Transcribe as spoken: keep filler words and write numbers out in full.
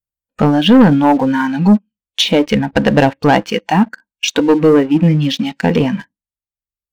Положила ногу на ногу, тщательно подобрав платье так, чтобы было видно нижнее колено.